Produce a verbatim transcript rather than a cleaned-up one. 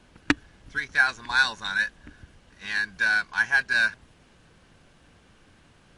three thousand miles on it, and uh, I had to